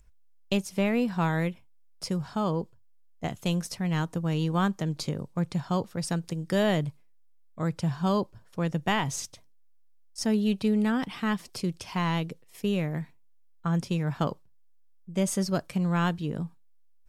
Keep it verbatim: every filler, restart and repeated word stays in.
it's very hard to hope that things turn out the way you want them to, or to hope for something good, or to hope for the best. So you do not have to tag fear onto your hope. This is what can rob you